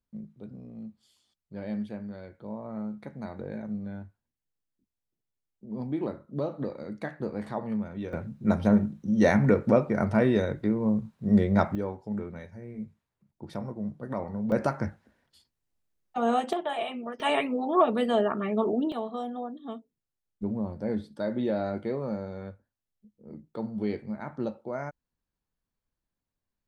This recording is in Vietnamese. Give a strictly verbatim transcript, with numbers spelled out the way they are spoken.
Tính giờ em xem là có cách nào để anh ờ, không biết là bớt được cắt được hay không, nhưng mà bây giờ làm sao giảm được bớt, thì anh thấy ờ, kiểu nghiện ngập vô con đường này, thấy cuộc sống nó cũng bắt đầu nó bế tắc rồi. Trời ơi, trước đây em có thấy anh uống rồi, bây giờ dạo này còn uống nhiều hơn luôn hả? Đúng rồi, tại tại bây giờ kiểu ờ, công việc nó áp lực quá,